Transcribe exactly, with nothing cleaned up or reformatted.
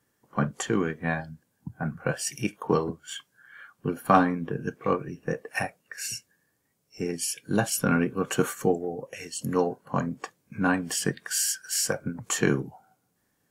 zero point two again and press equals, we'll find that the probability that x is less than or equal to four is zero point nine six seven two.